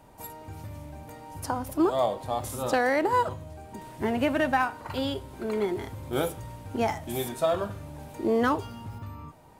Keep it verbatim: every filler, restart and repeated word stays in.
Toss them up. Oh, toss it up. Stir it up. We're gonna give it about eight minutes. Yeah? Yes. You need the timer? Nope.